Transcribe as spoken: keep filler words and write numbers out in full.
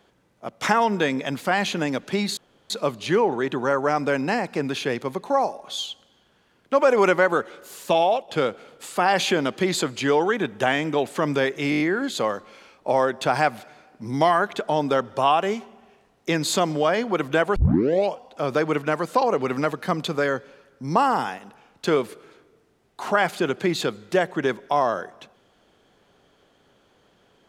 uh, pounding and fashioning a piece of jewelry to wear around their neck in the shape of a cross. Nobody would have ever thought to fashion a piece of jewelry to dangle from their ears or, or to have marked on their body in some way. Would have never thought, uh, they would have never thought it, would have never come to their mind to have crafted a piece of decorative art